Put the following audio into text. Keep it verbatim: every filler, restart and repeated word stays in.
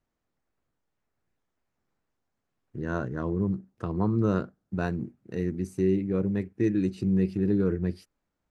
Ya yavrum tamam da ben elbiseyi görmek değil içindekileri görmek